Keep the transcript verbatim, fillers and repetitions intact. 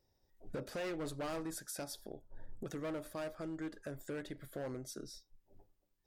The play was wildly successful, with a run of five hundred thirty performances.